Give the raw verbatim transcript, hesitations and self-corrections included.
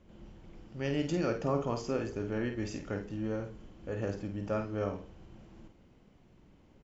managing a Town Council is the very basic criteria and has to be done well